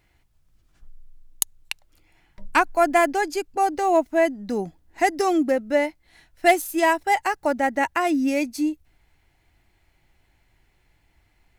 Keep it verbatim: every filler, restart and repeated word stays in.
Akɔdadɔdzikpɔdɔwɔƒe do hedo ŋugbe be ƒe sia ƒe akɔdada ayi edzi.